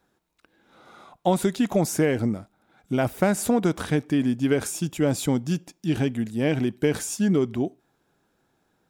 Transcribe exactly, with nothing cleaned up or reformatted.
En ce qui concerne la façon de traiter les diverses situations dites irrégulières, les persinodaux